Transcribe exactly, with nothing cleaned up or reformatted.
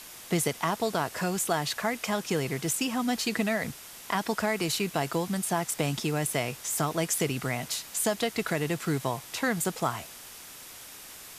Visit apple.co slash card calculator to see how much you can earn. Apple Card issued by Goldman Sachs Bank U S A, Salt Lake City branch. Subject to credit approval. Terms apply.